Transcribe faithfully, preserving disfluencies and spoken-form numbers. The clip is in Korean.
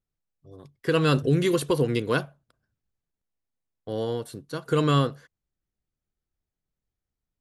어, 그러면 옮기고 싶어서 옮긴 거야? 어, 진짜? 그러면